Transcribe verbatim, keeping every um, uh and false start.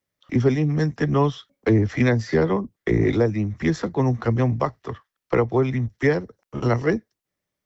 y felizmente nos eh, financiaron eh, la limpieza con un camión Vactor para poder limpiar la red